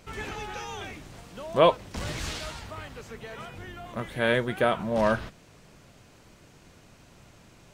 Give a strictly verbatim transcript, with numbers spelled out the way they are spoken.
Well. Okay, we got more.